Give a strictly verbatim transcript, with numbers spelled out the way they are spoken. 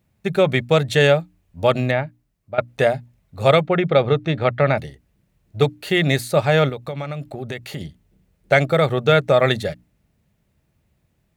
ପ୍ରାକୃତିକ ବିପର୍ଯ୍ୟୟ, ବନ୍ୟା, ବାତ୍ୟା, ଘରପୋଡ଼ି ପ୍ରଭୃତି ଘଟଣାରେ ଦୁଃଖୀ ନିଃସହାୟ ଲୋକମାନଙ୍କୁ ଦେଖି ତାଙ୍କର ହୃଦୟ ତରଳିଯାଏ ।